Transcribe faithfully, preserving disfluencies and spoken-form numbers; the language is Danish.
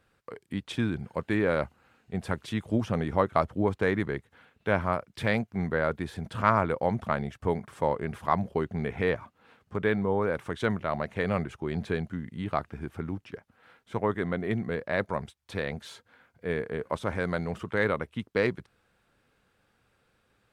i tiden, og det er en taktik, russerne i høj grad bruger stadigvæk. Der har tanken været det centrale omdrejningspunkt for en fremrykkende hær. På den måde, at for eksempel, da amerikanerne skulle indtage en by i Irak, der hed Fallujah, så rykkede man ind med Abrams tanks, øh, og så havde man nogle soldater, der gik bagved